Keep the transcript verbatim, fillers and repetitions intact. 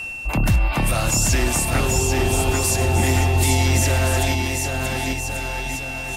Was ist los mit dieser Lisa?